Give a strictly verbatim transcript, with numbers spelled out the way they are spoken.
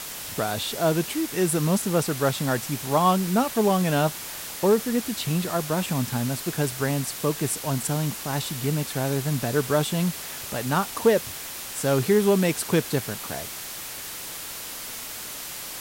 Brush. Uh, the truth is that most of us are brushing our teeth wrong, not for long enough, or we forget to change our brush on time. That's because brands focus on selling flashy gimmicks rather than better brushing, but not Quip. So here's what makes Quip different, Craig.